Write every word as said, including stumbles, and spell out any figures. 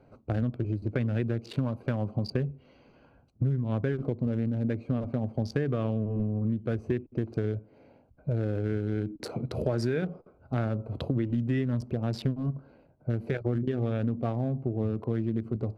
par exemple, je sais pas, une rédaction à faire en français. Nous, je me rappelle, quand on avait une rédaction à faire en français, bah, on y passait peut-être euh, euh, t- trois heures à, pour trouver l'idée, l'inspiration, euh, faire relire à nos parents pour euh, corriger les fautes d'orthographe.